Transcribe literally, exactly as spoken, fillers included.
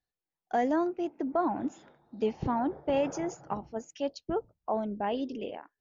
Along with the bones, they found pages of a sketchbook owned by Idilia.